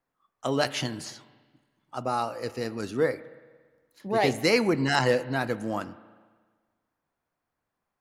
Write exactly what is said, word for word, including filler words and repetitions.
elections about if it was rigged. Right. Because they would not have, not have won.